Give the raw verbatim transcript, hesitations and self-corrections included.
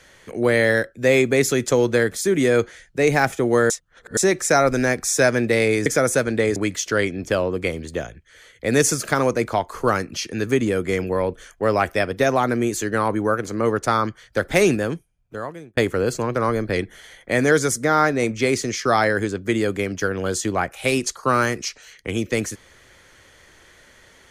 where they basically told their studio they have to work six out of the next seven days, six out of seven days a week straight until the game's done. And this is kind of what they call crunch in the video game world, where like they have a deadline to meet, so you're going to all be working some overtime. They're paying them. They're all getting paid for this. As long as they're all getting paid. And there's this guy named Jason Schreier, who's a video game journalist who like hates crunch, and he thinks